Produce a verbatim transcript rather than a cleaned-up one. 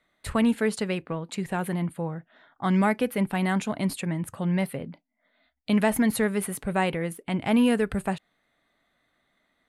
twenty-first of April two thousand four, on markets and financial instruments called MiFID, investment services providers, and any other professional